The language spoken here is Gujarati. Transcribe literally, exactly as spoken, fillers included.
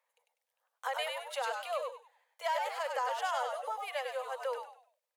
અને હું જાગ્યો ત્યારે હતાશા અનુભવી રહ્યો હતો.